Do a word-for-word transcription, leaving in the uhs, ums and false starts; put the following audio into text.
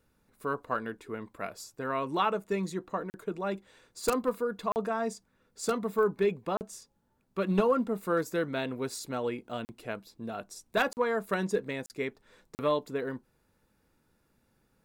for a partner to impress. There are a lot of things your partner could like. Some prefer tall guys, some prefer big butts, but no one prefers their men with smelly, unkempt nuts. That's why our friends at Manscaped developed their